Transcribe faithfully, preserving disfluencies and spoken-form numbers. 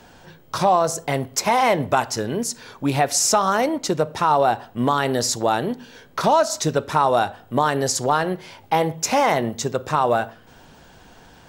cos and tan buttons, we have sine to the power minus one, cos to the power minus one, and tan to the power